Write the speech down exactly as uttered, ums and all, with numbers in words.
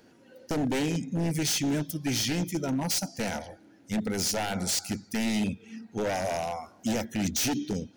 também o investimento de gente da nossa terra, empresários que têm uh, e acreditam